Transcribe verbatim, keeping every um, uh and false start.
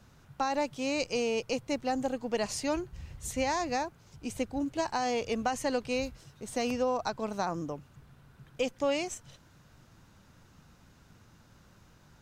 para que eh, este plan de recuperación se haga y se cumpla eh, en base a lo que se ha ido acordando. Esto es